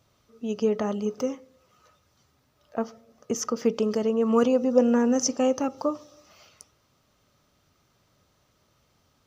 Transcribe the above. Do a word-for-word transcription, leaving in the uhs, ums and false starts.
ये घेर डाल लेते हैं। अब इसको फिटिंग करेंगे। मोरी अभी बनाना सिखाया था आपको।